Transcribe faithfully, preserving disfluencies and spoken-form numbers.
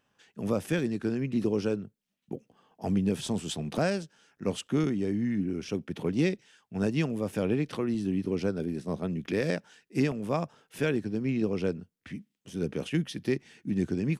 On va faire une économie de l'hydrogène. Bon, en mille neuf cent soixante-treize, lorsqu'il y a eu le choc pétrolier, on a dit on va faire l'électrolyse de l'hydrogène avec des centrales nucléaires et on va faire l'économie de l'hydrogène. Puis, on s'est aperçu que c'était une économie